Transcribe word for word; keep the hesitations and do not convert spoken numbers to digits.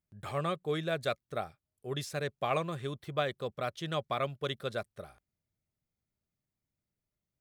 ଢଣକୋଇଲା ଯାତ୍ରା ଓଡ଼ିଶାରେ ପାଳନ ହେଉଥିବା ଏକ ପ୍ରାଚୀନ ପାରମ୍ପରିକ ଯାତ୍ରା ।